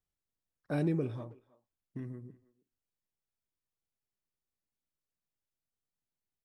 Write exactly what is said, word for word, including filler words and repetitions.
Animal, हाँ। हम्म हम्म, हम्म।